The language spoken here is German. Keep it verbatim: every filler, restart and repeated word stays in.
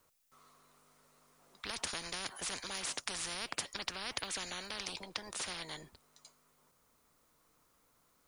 Blattränder sind meist gesägt mit weit auseinander liegenden Zähnen.